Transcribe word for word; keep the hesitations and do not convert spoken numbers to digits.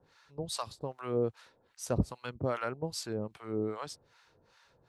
Non, ça ressemble, heu, ça ressemble même pas à l'allemand, c'est un peu ouais, c